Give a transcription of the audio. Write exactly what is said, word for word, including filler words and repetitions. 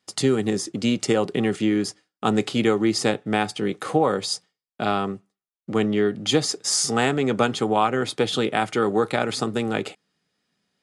to in his detailed interviews on the Keto Reset Mastery course. Um, when you're just slamming a bunch of water, especially after a workout or something like